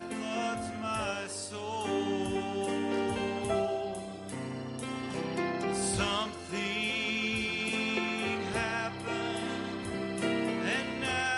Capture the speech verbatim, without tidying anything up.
Floods my soul. Something